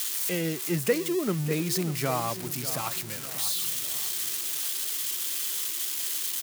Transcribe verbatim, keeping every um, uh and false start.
is, is they do an amazing job with these documentaries.